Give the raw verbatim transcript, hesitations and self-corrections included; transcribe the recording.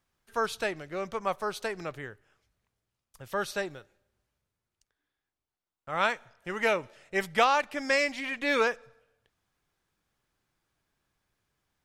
First statement. Go and put my first statement up here. The first statement. All right, here we go. If God commands you to do it,